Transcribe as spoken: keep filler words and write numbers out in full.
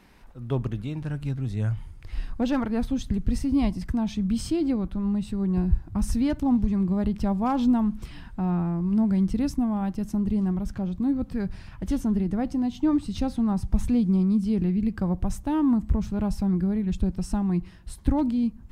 Добрый день, дорогие друзья. Уважаемые радиослушатели, присоединяйтесь к нашей беседе. Вот мы сегодня о светлом будем говорить, о важном. Много интересного отец Андрей нам расскажет. Ну и вот, отец Андрей, давайте начнем. Сейчас у нас последняя неделя Великого Поста. Мы в прошлый раз с вами говорили, что это самый строгий